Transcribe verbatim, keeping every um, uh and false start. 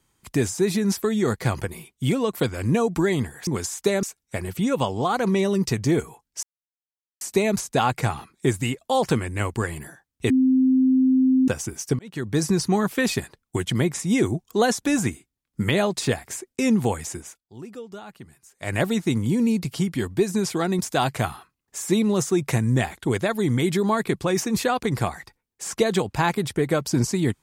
Decisions for your company. You look for the no-brainers with Stamps. And if you have a lot of mailing to do, Stamps dot com is the ultimate no-brainer. It processes to make your business more efficient, which makes you less busy. Mail checks, invoices, legal documents, and everything you need to keep your business running. Stamps dot com. Seamlessly connect with every major marketplace and shopping cart. Schedule package pickups and see your